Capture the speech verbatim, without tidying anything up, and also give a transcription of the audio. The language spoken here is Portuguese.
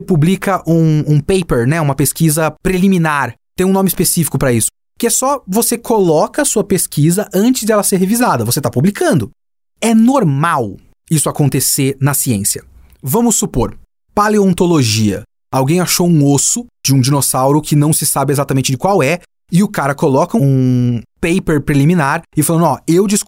publica um, um paper, né, uma pesquisa preliminar, tem um nome específico para isso, que é só você coloca a sua pesquisa antes de ela ser revisada, você está publicando. É normal isso acontecer na ciência. Vamos supor, paleontologia. Alguém achou um osso de um dinossauro que não se sabe exatamente de qual é, e o cara coloca um paper preliminar e falando, ó, eu descobri